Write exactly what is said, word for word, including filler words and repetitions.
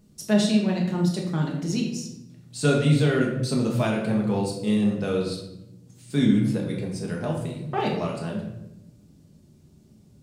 especially when it comes to chronic disease. So these are some of the phytochemicals in those foods that we consider healthy. Right. A lot of times.